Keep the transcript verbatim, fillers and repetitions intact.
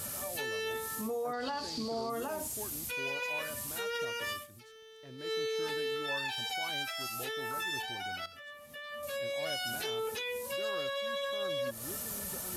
power level more or less, more or less. Important for R F map calculations and making sure that you are in compliance with local regulatory demands. In R F map, there are a few terms you really need to understand.